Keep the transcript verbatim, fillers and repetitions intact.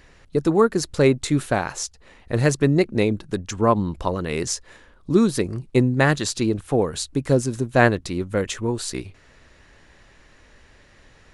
Yet the work is played too fast and has been nicknamed the drum polonaise, losing in majesty and force because of the vanity of virtuosi.